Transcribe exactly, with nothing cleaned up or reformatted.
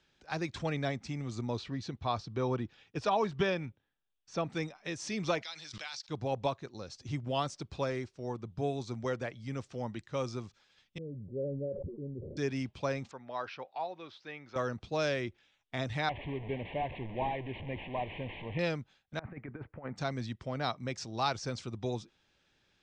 I think twenty nineteen was the most recent possibility. It's always been something, it seems like, on his basketball bucket list. He wants to play for the Bulls and wear that uniform because of, you know, growing up in the city, playing for Marshall. All those things are in play and have to have been a factor why this makes a lot of sense for him. And I think at this point in time, as you point out, it makes a lot of sense for the Bulls.